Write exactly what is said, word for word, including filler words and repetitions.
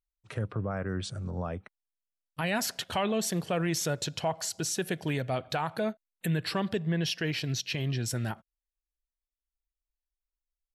care providers and the like. I asked Carlos and Clarissa to talk specifically about DACA and the Trump administration's changes in that.